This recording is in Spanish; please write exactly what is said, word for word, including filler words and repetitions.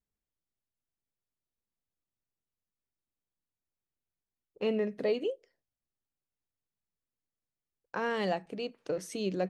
¿En el trading? Ah, la cripto, sí, la